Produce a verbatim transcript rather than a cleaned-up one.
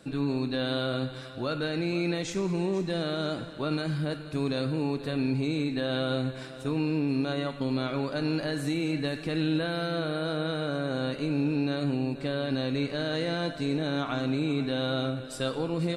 دودا وبنين شهودا ومهدت له تمهيدا ثم يطمع أن أزيد كلا إنه كان لآياتنا عنيدا سأرهق